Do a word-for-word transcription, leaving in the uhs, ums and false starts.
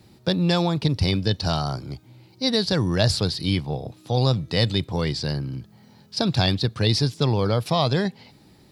but no one can tame the tongue. It is a restless evil, full of deadly poison. Sometimes it praises the Lord our Father,